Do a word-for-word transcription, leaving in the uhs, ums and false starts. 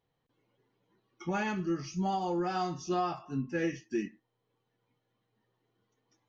Clams are small, round, soft, and tasty.